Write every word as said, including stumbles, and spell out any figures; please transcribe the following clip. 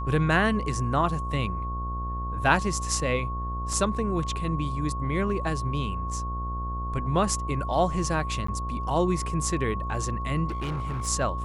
But a man is not a thing. That is to say, something which can be used merely as means, but must in all his actions be always considered as an end in himself.